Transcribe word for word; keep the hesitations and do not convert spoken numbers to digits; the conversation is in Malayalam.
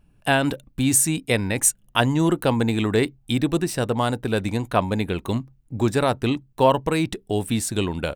ആൻഡ് പിസിഎൻഎക്സ് അഞ്ഞൂറ് കമ്പനികളുടെ ഇരുപത് ശതമാനത്തിലധികം കമ്പനികൾക്കും ഗുജറാത്തിൽ കോർപ്പറേറ്റ് ഓഫീസുകളുണ്ട്.